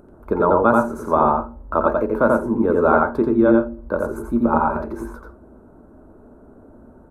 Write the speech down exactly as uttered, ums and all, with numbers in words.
Genau was es war, aber etwas in ihr sagte ihr, dass es die Wahrheit ist.